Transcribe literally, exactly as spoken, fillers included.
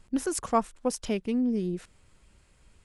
Missus Croft was taking leave.